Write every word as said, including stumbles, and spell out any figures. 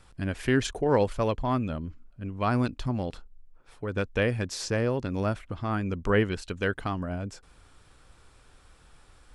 And a fierce quarrel fell upon them, and violent tumult, for that they had sailed and left behind the bravest of their comrades.